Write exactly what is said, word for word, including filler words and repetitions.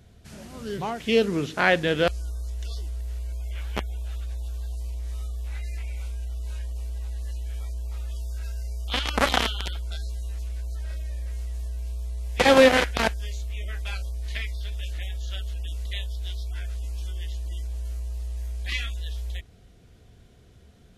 This Mark. Kid was hiding it up. Yeah, we heard about this. You heard about Texas that had such an intense dislike for Jewish people. Damn this Texas.